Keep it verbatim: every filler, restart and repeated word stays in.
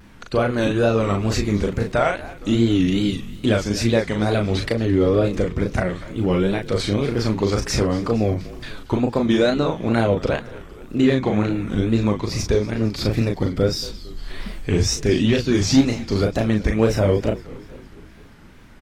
actuar me ha ayudado la música a interpretar y, y, y la sensibilidad que me da la música me ha ayudado a interpretar. Igual en la actuación, creo que son cosas que se van como, como convidando una a otra, viven como en, en el mismo ecosistema, ¿no? Entonces a fin de cuentas, este, y yo estudié cine, entonces también tengo esa otra